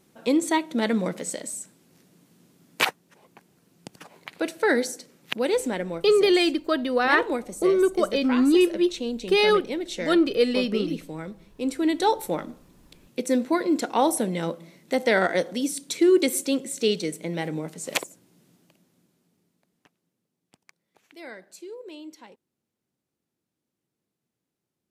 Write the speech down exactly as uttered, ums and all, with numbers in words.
Insect metamorphosis. But first, what is metamorphosis? In the lady Côte d'Ivoire, metamorphosis is the process of changing from an immature or baby form into an adult form. It's important to also note that there are at least two distinct stages in metamorphosis. There are two main types.